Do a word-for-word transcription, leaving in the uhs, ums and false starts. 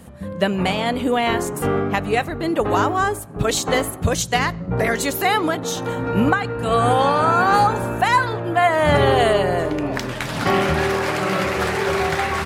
The man who asks, have you ever been to Wawa's? Push this, push that, there's your sandwich. Michael Feldman.